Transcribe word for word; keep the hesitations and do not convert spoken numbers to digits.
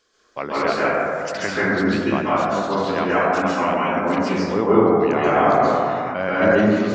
Weil es ja extrem günstig war. Das kostete ja am Anfang mal vierzig Euro pro Jahr. Äh,